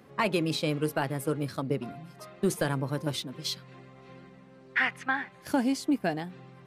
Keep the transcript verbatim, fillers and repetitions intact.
اگه میشه امروز بعد از ظهر میخوام ببینمت. دوست دارم باهات آشنا بشم. حتما. خواهش میکنم.